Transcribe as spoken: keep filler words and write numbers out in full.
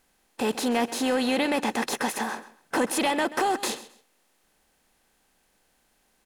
敵が気を緩めた時こそこちらの好機。